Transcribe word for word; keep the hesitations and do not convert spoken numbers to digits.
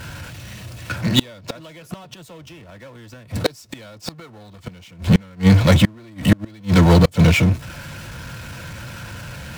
Yeah, that, like it's not just O G. I get what you're saying. It's yeah, it's a bit role definition. You know what I mean? Like you really, you really need a role definition.